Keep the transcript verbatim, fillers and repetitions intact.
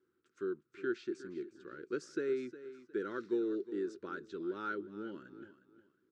for pure shits and giggles, right? Let's say that our goal is by July first